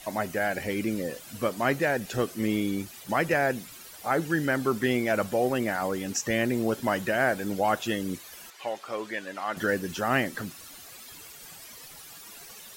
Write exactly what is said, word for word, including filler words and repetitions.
my dad hating it, but my dad took me, my dad, I remember being at a bowling alley and standing with my dad and watching Hulk Hogan and Andre the Giant com-